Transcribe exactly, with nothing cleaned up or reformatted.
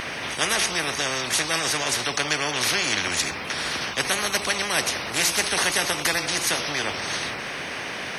На наш мир это всегда назывался только миром лжи и иллюзий. Это надо понимать. Есть те, кто хотят отгородиться от мира.